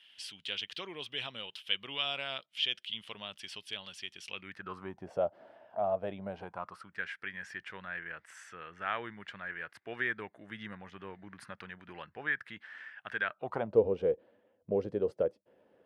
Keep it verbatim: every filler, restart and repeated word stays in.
súťaže, ktorú rozbiehame od februára. Všetky informácie, sociálne siete sledujte, dozviete sa a veríme, že táto súťaž prinesie čo najviac záujmu, čo najviac poviedok. Uvidíme, možno do budúcna to nebudú len poviedky. A teda okrem toho, že môžete dostať